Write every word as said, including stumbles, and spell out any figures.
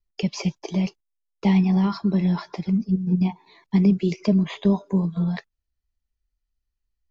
кэпсэттилэр, Таанялаах барыахтарын иннинэ аны биирдэ мустуох буоллулар